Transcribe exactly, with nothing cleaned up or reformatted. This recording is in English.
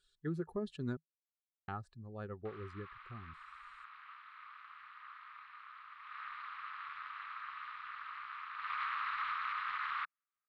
It was a question that asked in the light of what was yet to come.